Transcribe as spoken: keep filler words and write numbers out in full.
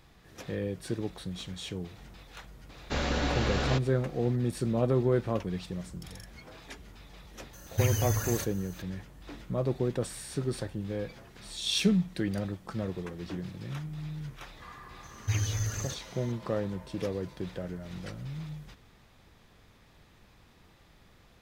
えー、ツールボックスにしましょう。今回完全隠密窓越えパークできてますんで、このパーク構成によってね、窓越えたすぐ先でシュンといなくなることができるんでね。しかし今回のキラーは一体誰なんだ。